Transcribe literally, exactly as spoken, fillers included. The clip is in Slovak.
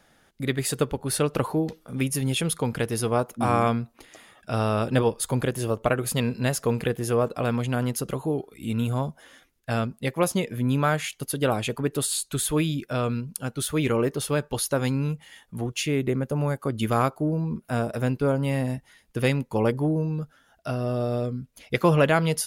kdybych se to pokusil trochu víc v něčem zkonkretizovat mm. a uh, nebo zkonkretizovat, paradoxně ne zkonkretizovat, ale možná něco trochu jiného. Uh, jak vlastně vnímáš to, co děláš? Jakoby to, tu, svoji, um, tu svoji roli, to svoje postavení vůči, dejme tomu, jako divákům, uh, eventuálně tvým kolegům. Uh, jako hledám něco,